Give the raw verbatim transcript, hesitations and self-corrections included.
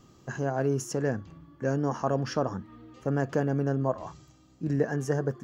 يحيى عليه السلام لأنه حرام شرعا، فما كان من المرأة إلا أن ذهبت